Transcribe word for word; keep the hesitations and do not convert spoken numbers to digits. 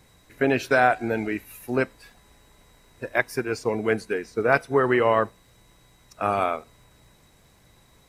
Finished that, and then we flipped to Exodus on Wednesdays. So that's where we are. Uh,